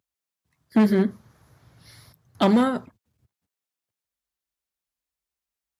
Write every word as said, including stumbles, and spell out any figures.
Hı hı. Ama